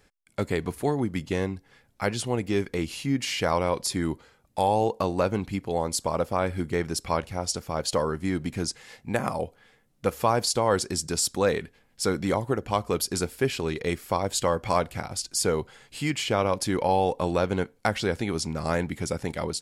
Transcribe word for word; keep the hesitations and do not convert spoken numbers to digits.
Okay, before we begin, I just want to give a huge shout out to all eleven people on Spotify who gave this podcast a five-star review, because now the five stars is displayed. So The Awkward Apocalypse is officially a five-star podcast. So huge shout out to all eleven, actually I think it was nine, because I think I was